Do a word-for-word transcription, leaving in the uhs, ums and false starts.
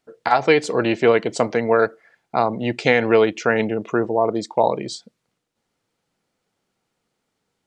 athletes, or do you feel like it's something where um, you can really train to improve a lot of these qualities?